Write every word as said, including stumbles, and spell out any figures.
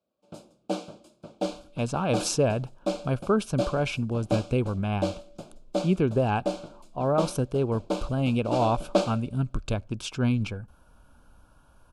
As I have said, my first impression was that they were mad. Either that, or else that they were playing it off on the unprotected stranger.